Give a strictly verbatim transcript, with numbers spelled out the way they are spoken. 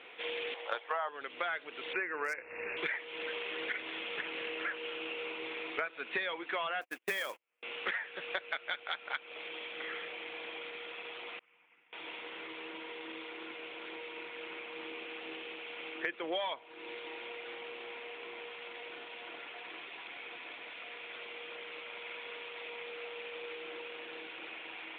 That driver in the back with the cigarette. That's the tail. We call that the tail. Hit the wall.